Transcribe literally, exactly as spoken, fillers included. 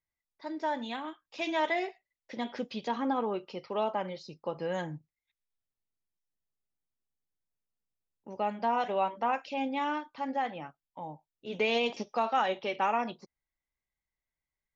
탄자니아, 케냐를 그냥 그 비자 하나로 이렇게 돌아다닐 수 있거든. 우간다, 르완다, 케냐, 탄자니아. 어, 이 네 국가가 이렇게 나란히